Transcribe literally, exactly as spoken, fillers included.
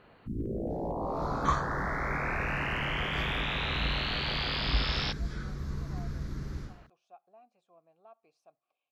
Länsi-Suomen Lapissa